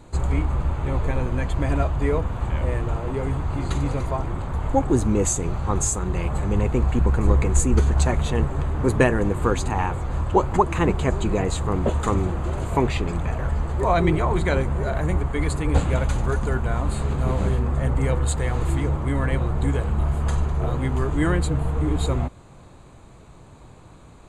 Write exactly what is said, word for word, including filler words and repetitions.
Beat, you know, kind of the next man up deal, yeah. and uh, you know, he's, he's on fire. What was missing on Sunday? I mean, I think people can look and see the protection was better in the first half. What what kind of kept you guys from from functioning better? Well, I mean, you always got to. I think the biggest thing is you got to convert third downs, you know, and, and be able to stay on the field. We weren't able to do that enough. Uh, we were we were in some some.